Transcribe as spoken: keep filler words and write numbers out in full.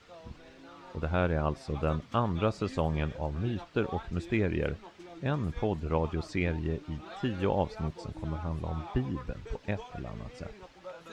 Och det här är alltså den andra säsongen av Myter och Mysterier, en poddradioserie i tio avsnitt som kommer handla om Bibeln på ett eller annat sätt.